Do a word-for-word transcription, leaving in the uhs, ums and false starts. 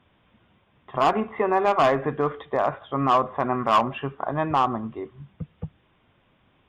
Traditionellerweise durfte der Astronaut seinem Raumschiff einen Namen geben.